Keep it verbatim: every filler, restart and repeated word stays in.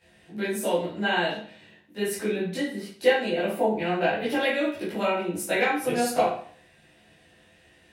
Robinson när vi skulle dyka ner och fånga dem där. Vi kan lägga upp det på vår Instagram som jag ska.